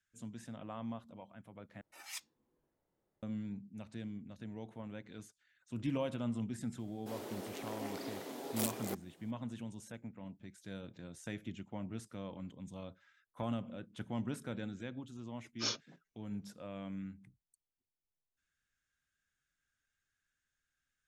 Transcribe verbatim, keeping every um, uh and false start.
so ein bisschen Alarm macht, aber auch einfach, weil kein ähm, nachdem, nachdem Rogue One weg ist, so die Leute dann so ein bisschen zu beobachten und zu schauen, okay, wie machen die sich? Wie machen sich unsere Second-Round-Picks, der, der Safety Jaquan Brisker und unserer Corner, äh, Jaquan Brisker, der eine sehr gute Saison spielt und ähm,